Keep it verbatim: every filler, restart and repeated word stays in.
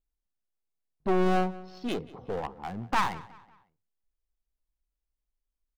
多谢款待。